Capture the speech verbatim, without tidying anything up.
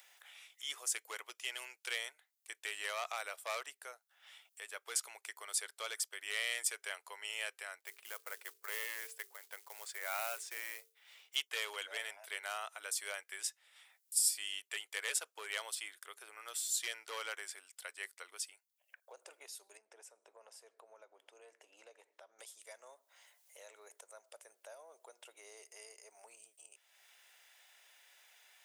Y José Cuervo tiene un tren que te lleva a la fábrica y allá puedes como que conocer toda la experiencia, te dan comida, te dan tequila para que pruebes, te cuentan cómo se hace y te devuelven en tren a, a la ciudad. Entonces, si te interesa, podríamos ir. Creo que son unos cien dólares el trayecto, algo así. Encuentro que es súper interesante conocer cómo la cultura del tequila, que es tan mexicano, es algo que está tan patentado. Encuentro que es, es muy...